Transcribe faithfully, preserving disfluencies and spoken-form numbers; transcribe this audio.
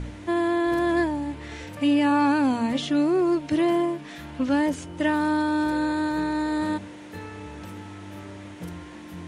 या शुभ्र वस्त्रा